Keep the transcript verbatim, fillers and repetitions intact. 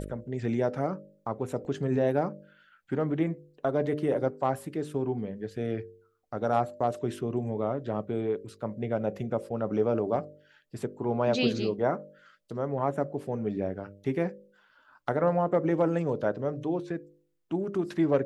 Company से लिया था, आपको सब कुछ मिल जाएगा। फिर हम विदिन, अगर देखिए अगर पास ही के शोरूम में, जैसे अगर आसपास कोई शोरूम होगा जहाँ पे उस कंपनी का नथिंग का फोन अवेलेबल होगा, जैसे क्रोमा या जी कुछ भी हो जी गया, तो मैम वहाँ से आपको फोन मिल जाएगा। ठीक है, अगर मैम वहाँ पे अवेलेबल नहीं होता है तो मैम दो से टू टू थ्री वर्क